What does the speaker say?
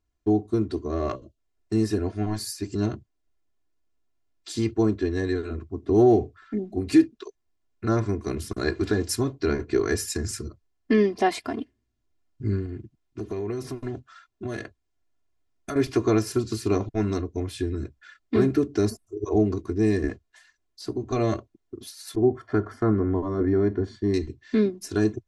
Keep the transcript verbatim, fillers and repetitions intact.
教訓とか、人生の本質的なキーポイントになるようなことを、うん。こうギュッと何分かのその歌に詰まってるわけよ、エッセンスが。うん、確かに。うん。だから俺はその、まあ、ある人からするとそれは本なのかもしれない。うん。俺にとってはそれが音楽で、そこからすごくたくさんの学びを得たし、うん。辛い時